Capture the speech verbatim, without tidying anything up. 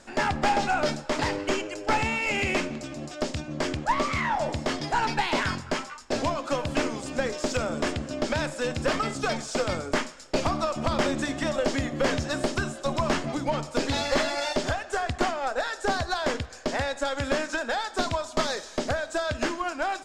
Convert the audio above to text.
Now, brothers, I need to break. Wow! Tell them bam! World confused nations, massive demonstrations, hunger, poverty, killing, revenge. Is this the world we want to be in? Anti-God, anti-life, anti-religion, anti-what's right, anti-human, anti